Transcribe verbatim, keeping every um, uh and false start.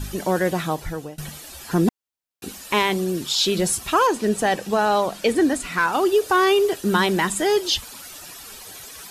in order to help her with her money. And she just paused and said, well, isn't this how you find my message?